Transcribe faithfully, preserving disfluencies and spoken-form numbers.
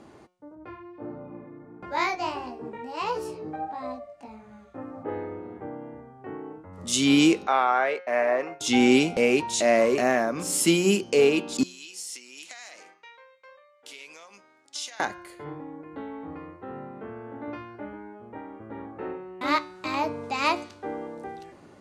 G I N G H A M C H E C K. Gingham check.